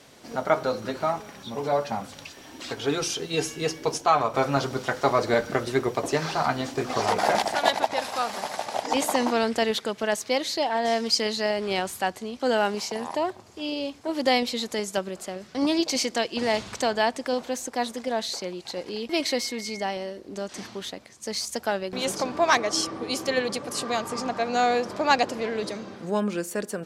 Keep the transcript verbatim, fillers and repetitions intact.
Naprawdę oddycha, mruga oczami. Także już jest, jest podstawa pewna, żeby traktować go jak prawdziwego pacjenta, a nie jak tylko lalkę. Same papierkowe. Jestem wolontariuszką po raz pierwszy, ale myślę, że nie ostatni. Podoba mi się to i no, wydaje mi się, że to jest dobry cel. Nie liczy się to, ile kto da, tylko po prostu każdy grosz się liczy i większość ludzi daje do tych puszek, coś cokolwiek. Jest komu pomagać. Jest tyle ludzi potrzebujących, że na pewno pomaga to wielu ludziom. W Łomży sercem